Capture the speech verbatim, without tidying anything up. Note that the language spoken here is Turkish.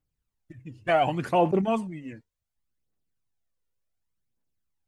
Ya onu kaldırmaz mı?